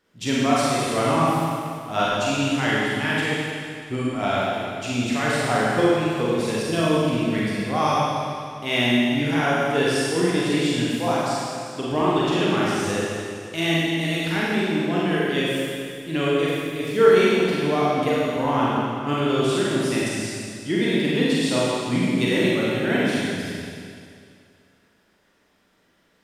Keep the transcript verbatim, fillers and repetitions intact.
Jim Buss gets run off. Uh, Gene hires Magic, who uh, Gene tries to hire Kobe. Kobe says no. He brings in Rob, and you have this organization in flux. LeBron legitimizes it, and, and it kind of makes me wonder if you know if, if you're able to go out and get LeBron under those circumstances, you're going to convince yourself well, you can get anybody under any circumstances.